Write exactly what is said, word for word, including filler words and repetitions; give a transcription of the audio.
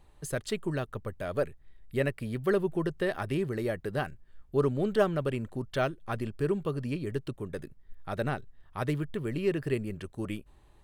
சர்ச்சைக்குள்ளாக்கப்பட்ட அவர், எனக்கு இவ்வளவு கொடுத்த அதே விளையாட்டுதான் ஒரு மூன்றாம் நபரின் கூற்றால் அதில் பெரும்பகுதியை எடுத்துக் கொண்டது, அதனால் அதை விட்டு வெளியேறுகிறேன் என்று கூறி.